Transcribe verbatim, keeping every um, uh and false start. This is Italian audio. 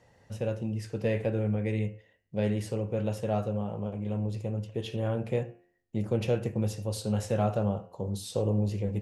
Serata in discoteca dove magari vai lì solo per la serata, ma magari la musica non ti piace neanche. Il concerto è come se fosse una serata, ma con solo musica che